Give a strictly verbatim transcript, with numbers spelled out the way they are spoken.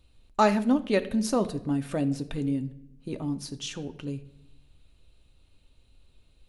"I have not yet consulted my friend's opinion," he answered shortly.